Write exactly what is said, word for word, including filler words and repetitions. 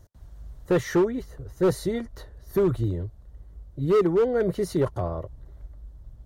Taccuyt, tasilt, tugi, yal wa amek i s-yeqqar.